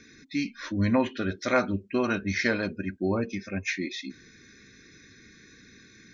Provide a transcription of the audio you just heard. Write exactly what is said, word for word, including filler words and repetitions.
Fu inoltre traduttore di celebri poeti francesi.